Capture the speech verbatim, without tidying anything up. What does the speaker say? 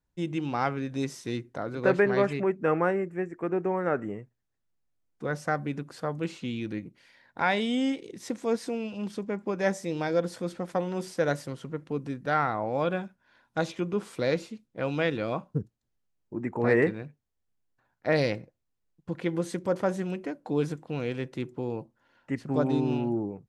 de de Marvel, de D C e tal. Eu gosto Também não mais gosto de. muito não, mas de vez em quando eu dou uma olhadinha. Tu é sabido que só o Shield. Aí, se fosse um, um superpoder assim, mas agora se fosse pra falar no sério assim, um superpoder da hora, acho que o do Flash é o melhor, O de tá correr. entendendo? É, porque você pode fazer muita coisa com ele, tipo, você pode ir num, Tipo.